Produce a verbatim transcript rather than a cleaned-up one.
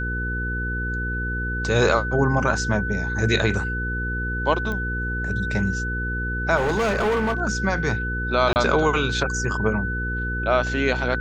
تا- أول مرة أسمع بها هذه أيضا. برضو. هذه الكنيسة. آه والله أول مرة أسمع بها. لا لا أنت انت. أول شخص يخبرون. لا، في حاجات